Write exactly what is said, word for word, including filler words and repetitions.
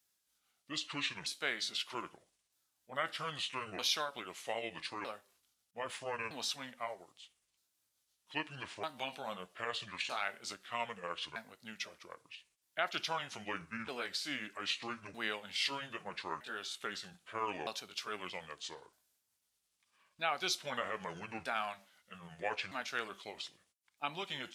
This cushion in space is critical. When I turned the steering wheel sharply to follow the trailer, my front end will swing outwards. Clipping the front bumper on the passenger side is a common accident with new truck drivers. After turning from leg B to leg C, I straighten the wheel, ensuring that my tractor is facing parallel to the trailers on that side. Now at this point I have my window down and I'm watching my trailer closely. I'm looking at